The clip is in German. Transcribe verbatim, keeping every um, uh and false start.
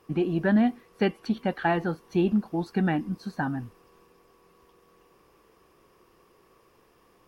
In der Ebene setzt sich der Kreis aus zehn Großgemeinden zusammen.